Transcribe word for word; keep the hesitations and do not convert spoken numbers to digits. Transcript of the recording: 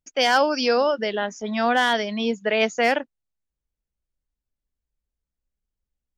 este audio de la señora Denise Dresser.